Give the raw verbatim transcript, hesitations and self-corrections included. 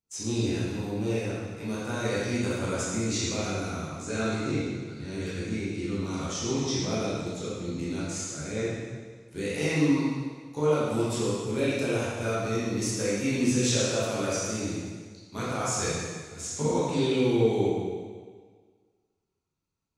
עצמי, אני אומר, אם אתה היחיד הפלסטיני שבא לה, זה אמיתי, אני היחידי, כאילו מהרשות שבא לה קבוצות במדינת ישראל, והם, כל הקבוצות, כולל את הלהט"בים, מסתייגים מזה שאתה פלסטיני. מה תעשה? אז פה כאילו...